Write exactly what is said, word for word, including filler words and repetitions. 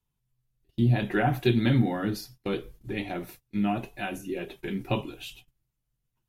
He had drafted memoirs, but they have not as yet been published.